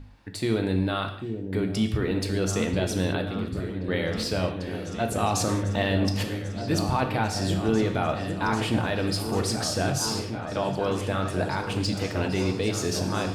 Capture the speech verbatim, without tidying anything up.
or two and then not go deeper into real estate investment, I think is pretty rare. So that's awesome. And this podcast is really about action items for success. It all boils down to the actions you take on a daily basis, in my